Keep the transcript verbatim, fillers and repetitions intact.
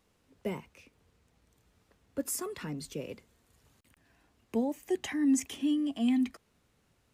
Beck. But sometimes, Jade, both the terms king and